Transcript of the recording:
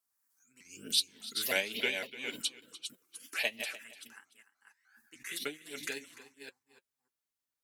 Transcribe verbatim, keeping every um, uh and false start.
means variant pentagram. Because